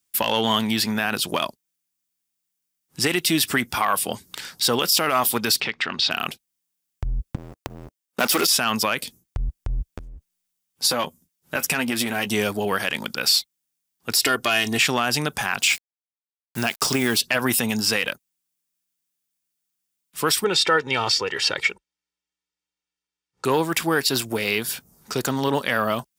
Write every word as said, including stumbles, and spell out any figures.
follow along using that as well. Zeta two is pretty powerful, so let's start off with this kick drum sound. That's what it sounds like. So that kind of gives you an idea of where we're heading with this. Let's start by initializing the patch, and that clears everything in Zeta. First, we're going to start in the oscillator section. Go over to where it says Wave, click on the little arrow,